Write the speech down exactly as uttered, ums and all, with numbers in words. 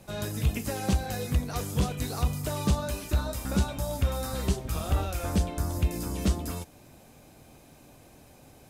القتال من أصوات الأبطال تفهم ما يقال.